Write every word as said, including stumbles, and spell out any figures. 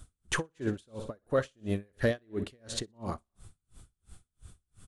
tortured himself by questioning if Hattie would cast him off.